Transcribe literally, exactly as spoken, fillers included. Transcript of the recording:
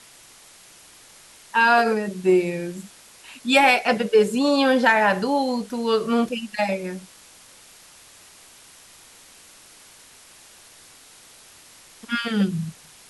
Ah, meu Deus. E é, é bebezinho, já é adulto, não tem ideia. Hum.